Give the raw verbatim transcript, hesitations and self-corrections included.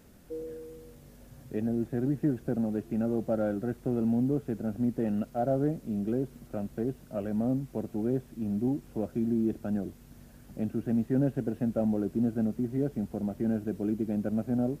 En el servicio externo destinado para el resto del mundo se transmite en árabe, inglés, francés, alemán, portugués, hindú, suajili y español. En sus emisiones se presentan boletines de noticias, informaciones de política internacional